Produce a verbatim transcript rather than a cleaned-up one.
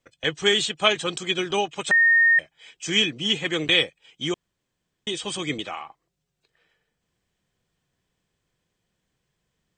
에프에이 십팔 전투기들도 포착해 주일 미 해병대 이 호 소속입니다.